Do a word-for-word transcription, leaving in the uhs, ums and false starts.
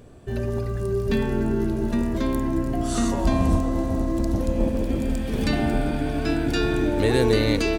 خب میدونی